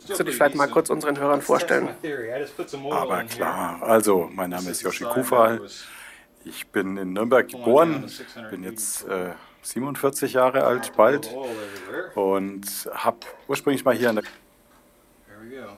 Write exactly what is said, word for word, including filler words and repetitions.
Kannst du dich vielleicht mal kurz unseren Hörern vorstellen? Aber klar, also mein Name ist Joshi Kufal. Ich bin in Nürnberg geboren, bin jetzt äh, siebenundvierzig Jahre alt, bald, und habe ursprünglich mal hier an der